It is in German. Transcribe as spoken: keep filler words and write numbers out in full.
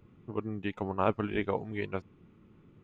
Würden die Kommunalpolitiker umgehen lassen.